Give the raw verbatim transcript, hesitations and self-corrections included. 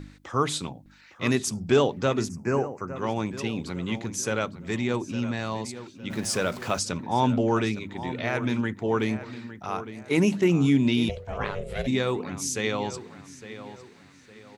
personal. And it's built, Dubb is built for growing teams. I mean, you can set up video emails, you can set up custom onboarding, you can do admin reporting, uh, anything you need around video and sales.